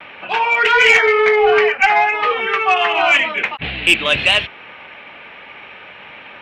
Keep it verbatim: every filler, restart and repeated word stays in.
Are you out of your mind? He'd like that.